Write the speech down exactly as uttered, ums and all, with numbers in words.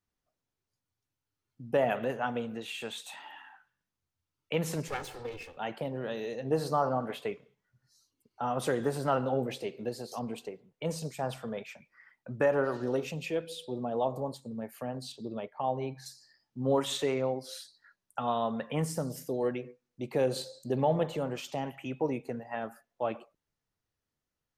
Bam. I mean, this just instant transformation. I can't, and this is not an understatement. I'm uh, sorry, this is not an overstatement. This is understatement. Instant transformation. Better relationships with my loved ones, with my friends, with my colleagues, more sales, um, instant authority. Because the moment you understand people, you can have like